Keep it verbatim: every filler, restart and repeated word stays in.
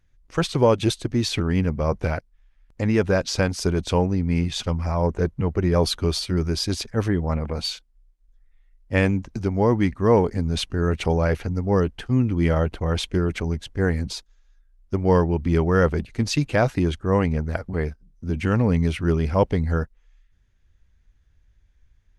First of all, just to be serene about that. Any of that sense that it's only me somehow, that nobody else goes through this, it's every one of us. And the more we grow in the spiritual life and the more attuned we are to our spiritual experience, the more we'll be aware of it. You can see Kathy is growing in that way. The journaling is really helping her.